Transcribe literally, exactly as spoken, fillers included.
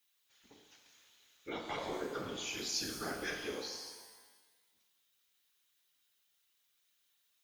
La parole est à Monsieur Sylvain Berrios.